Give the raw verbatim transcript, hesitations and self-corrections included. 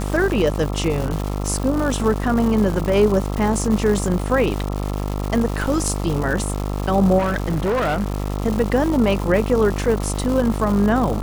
thirtieth of June, schooners were coming into the bay with passengers and freight, and the coast steamers, Elmore and Dora, had begun to make regular trips to and from Nome.